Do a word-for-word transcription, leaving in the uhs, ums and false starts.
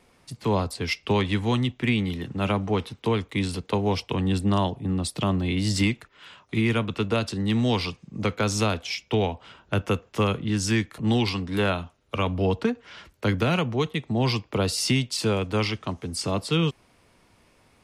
ситуации, что его не приняли на работе только из-за того, что он не знал иностранный язык, и работодатель не может доказать, что этот язык нужен для работы, тогда работник может просить даже компенсацию.